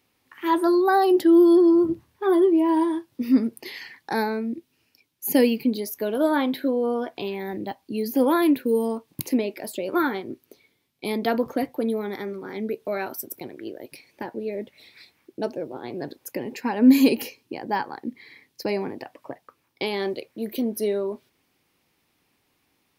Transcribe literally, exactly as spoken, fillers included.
has a line tool. Hallelujah. um, so you can just go to the line tool and use the line tool to make a straight line. And double click when you want to end the line, or else it's going to be like that weird another line that it's going to try to make. Yeah, that line. That's why you want to double click. And you can do